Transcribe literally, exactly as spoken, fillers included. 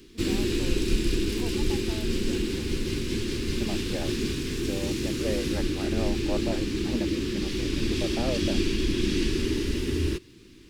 Demasiado. Yo siempre recuerdo cosas, imagínate, que no sé, en tu pasado, o sea,